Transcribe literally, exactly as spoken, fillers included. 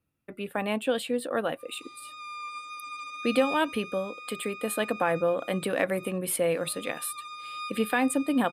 it be financial issues or life issues. We don't want people to treat this like a Bible and do everything we say or suggest. If you find something helpful,